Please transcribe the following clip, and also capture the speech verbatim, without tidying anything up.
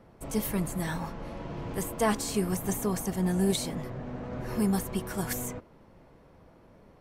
It's different now. The statue was the source of an illusion. We must be close.